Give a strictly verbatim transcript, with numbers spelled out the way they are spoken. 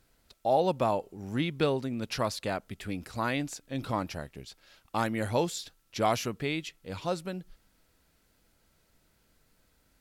It's all about rebuilding the trust gap between clients and contractors. I'm your host, Joshua Page, a husband,